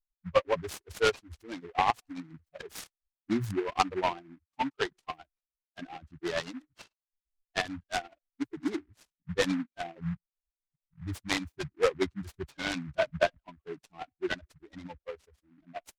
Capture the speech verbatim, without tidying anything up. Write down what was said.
But what this assertion is doing is asking in case, is your underlying concrete type an R G B A image? And uh, if it is, then um, this means that uh, we can just return that, that concrete type. We don't have to do any more processing, and that's